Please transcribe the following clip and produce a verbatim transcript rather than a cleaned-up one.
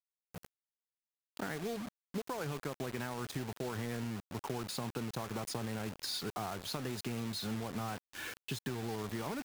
All right, we'll, we'll probably hook up like an hour or two beforehand, record something to talk about Sunday nights, uh, Sunday's games and whatnot. Just do a little review. I'm going to